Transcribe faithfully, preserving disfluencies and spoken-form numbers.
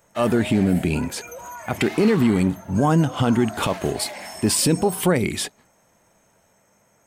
other human beings. After interviewing one hundred couples, this simple phrase,